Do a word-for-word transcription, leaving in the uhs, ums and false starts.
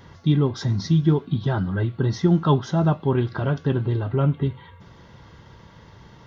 estilo sencillo y llano, la impresión causada por el carácter del hablante